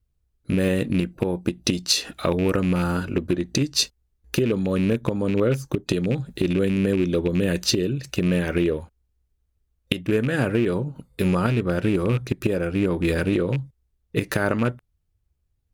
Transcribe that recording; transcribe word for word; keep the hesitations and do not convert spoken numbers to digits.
me nipo pi tic aura ma lubidi tic ki lumony me Commonwealth gutimo i lweny me wi lobo me acel ki me aryo. I dwe me aryo i mwaka alip aryo ki pyera aryo wiye aryo i kare ma